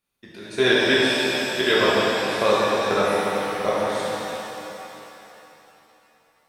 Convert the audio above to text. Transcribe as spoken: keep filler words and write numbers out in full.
ikkagi see, et võiks kirja panna, saada teda kaks.